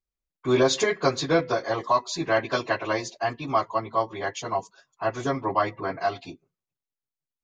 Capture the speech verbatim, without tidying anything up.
To illustrate, consider the alkoxy radical-catalyzed anti-Markovnikov reaction of hydrogen bromide to an alkene.